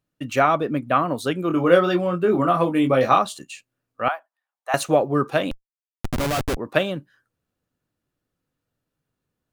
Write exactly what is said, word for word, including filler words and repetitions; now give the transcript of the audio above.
a job at McDonald's. They can go do whatever they want to do. We're not holding anybody hostage, right? That's what we're paying. Don't like what we're paying.